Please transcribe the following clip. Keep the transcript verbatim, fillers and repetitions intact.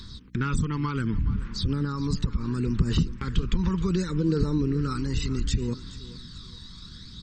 Na suna malamin. Sunana Mustapha Malumfashi. A to tun farko dai abin da zamu nuna nan shine cewa